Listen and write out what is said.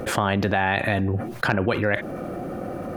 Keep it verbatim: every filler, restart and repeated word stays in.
find that and kind of what your